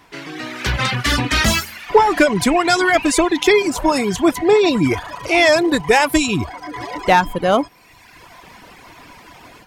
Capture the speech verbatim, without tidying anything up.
Welcome to another episode of Cheese Please with me and Daffy. Daffodil.